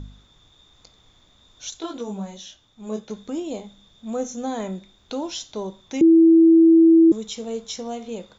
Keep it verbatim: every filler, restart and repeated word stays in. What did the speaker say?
Что думаешь, мы тупые? Мы знаем то, что ты озвучивает человек.